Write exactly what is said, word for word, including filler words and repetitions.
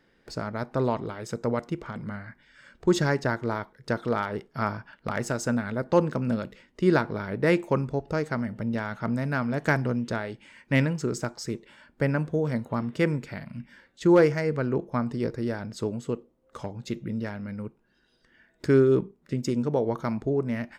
สหรัฐตลอดหลายศตวรรษที่ผ่านมาผู้ชายจากหลากจากหลายอ่าหลายศาสนาและต้นกำเนิดที่หลากหลายได้ค้นพบถ้อยคำแห่งปัญญาคำแนะนำและการดลใจในหนังสือศักดิ์สิทธิ์เป็นน้ำพุแห่งความเข้มแข็งช่วยให้บรรลุความทะเยอทะยานสูงสุดของจิตวิญญาณมนุษย์คือจริงๆเขาบอกว่าคำพูดนี้